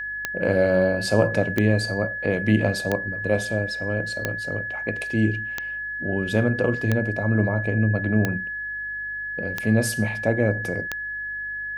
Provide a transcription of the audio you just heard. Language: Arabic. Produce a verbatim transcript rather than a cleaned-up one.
آه، سواء تربية، سواء آه، بيئة، سواء مدرسة، سواء سواء سواء حاجات كتير. وزي ما انت قلت هنا بيتعاملوا معاه كأنه مجنون. آه، في ناس محتاجة